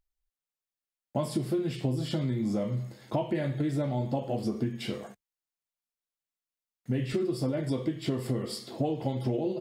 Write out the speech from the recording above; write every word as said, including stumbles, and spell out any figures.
Once you finish positioning them, copy and paste them on top of the picture. Make sure to select the picture first. Hold Control